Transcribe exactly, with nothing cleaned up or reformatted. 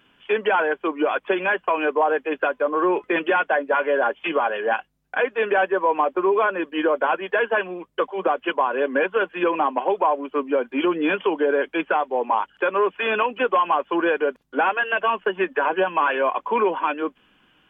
ရှင်းပြတယ်ဆိုပြီးတော့အချိန်နဲ့ဆောင်ရွက်သွားတဲ့ကိစ္စကျွန်တော်တို့တင်ပြတိုင်ကြားခဲ့တာရှိပါတယ်ဗျအဲ့ဒီတင်ပြချက်ပေါ်မှာသူတို့ကနေပြီးတော့ဒါဒီတိုက်ဆိုင်မှုတစ်ခုသာဖြစ်ပါတယ်မဲဆွယ်စည်းရုံးတာမဟုတ်ပါဘူးဆိုပြီးတော့ဒီလိုညင်းဆိုခဲ့တဲ့ကိစ္စပေါ်မှာကျွန်တော်တို့စီရင်လုံးဖြစ်သွားမှာဆိုတဲ့အတွက်လာမယ့်၂၀၁၈ဓာတ်ပြန်မှာရောအခုလိုဟာမျိုး